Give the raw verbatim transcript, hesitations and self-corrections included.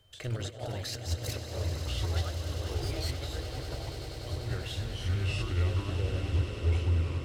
can result in excessive